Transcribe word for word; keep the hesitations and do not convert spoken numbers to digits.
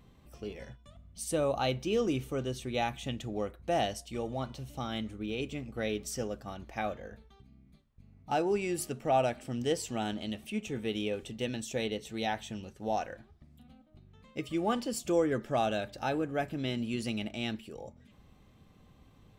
clear. So ideally for this reaction to work best, you'll want to find reagent-grade silicon powder. I will use the product from this run in a future video to demonstrate its reaction with water. If you want to store your product, I would recommend using an ampule.